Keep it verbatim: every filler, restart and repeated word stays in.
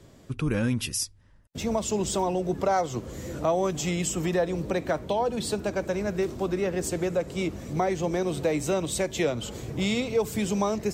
estruturantes. Tinha uma solução a longo prazo, onde isso viraria um precatório e Santa Catarina poderia receber daqui mais ou menos dez anos, sete anos. E eu fiz uma antecipação.